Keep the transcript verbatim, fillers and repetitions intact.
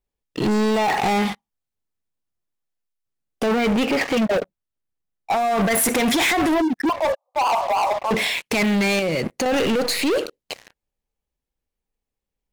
لا. طب هديك اختيار. اه بس كان في حد هو اللي كتب على طول، كان آه، طارق لطفي